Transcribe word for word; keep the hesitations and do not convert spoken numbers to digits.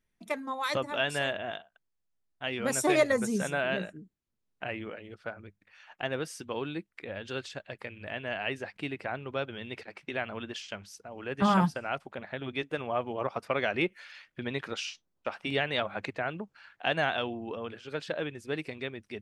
كان طب موعدها مش هي- انا ايوه انا بس هي فاهم، بس لذيذة انا لذيذة. ايوه ايوه فاهمك. انا بس بقول لك اشغال شقه كان انا عايز احكي لك عنه بقى، بما انك حكيتي لي عن اولاد الشمس. اولاد اه. الشمس انا عارفه كان حلو جدا، وهب- وهروح اتفرج عليه بما انك رشحتيه يعني او حكيتي عنه. انا او او اشغال شقه بالنسبه لي كان جامد